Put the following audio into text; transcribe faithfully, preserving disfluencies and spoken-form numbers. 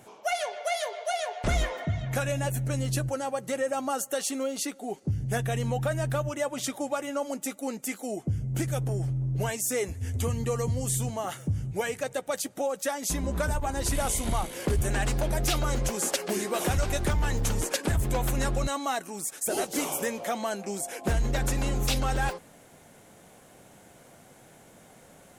Kale nazipenye chepo na baderera master shino inshiku nakalimo kanya kabuli abushiku bali no muntiku ntiku pikapu mwaisen tondolo musuma waikata pachipo chanshi mukalaba na shirasuma etenalipo kacha manjus mulibakaloke kamanjus left wafunya kona marus sada beats then commandos nandati ni mfumala